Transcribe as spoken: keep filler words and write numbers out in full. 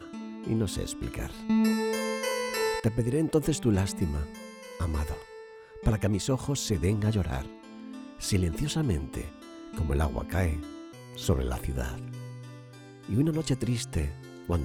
y no sé explicar. Te pediré entonces tu lástima, amado, para que a mis ojos se den a llorar, silenciosamente, como el agua cae sobre la ciudad. Y una noche triste,